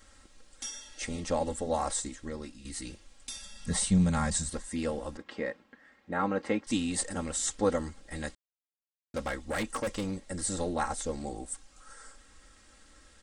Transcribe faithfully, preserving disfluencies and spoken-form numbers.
Change all the velocities really easy. This humanizes the feel of the kit. Now I'm going to take these and I'm going to split them and by right clicking, and this is a lasso move.